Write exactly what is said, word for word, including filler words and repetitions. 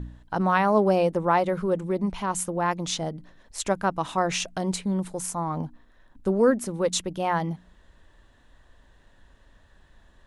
A mile away, the rider who had ridden past the wagon shed struck up a harsh, untuneful song, the words of which began,